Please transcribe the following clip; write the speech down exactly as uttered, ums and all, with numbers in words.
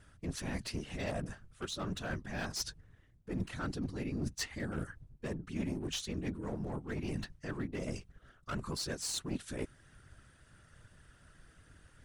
In fact, he had, for some time past, been contemplating with terror that beauty which seemed to grow more radiant every day on Cosette's sweet face.